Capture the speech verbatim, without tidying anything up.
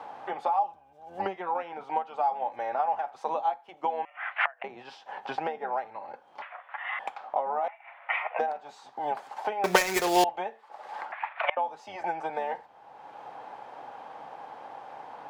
So I'll make it rain as much as I want, man. I don't have to select. I keep going. Hey, just, just make it rain on it. All right. Then I just, you know, finger bang it a little bit. Get all the seasonings in there.